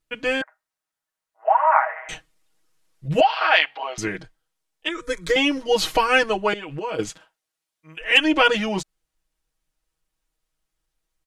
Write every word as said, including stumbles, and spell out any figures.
Why? Why, Blizzard? It, the game was fine the way it was. Anybody who was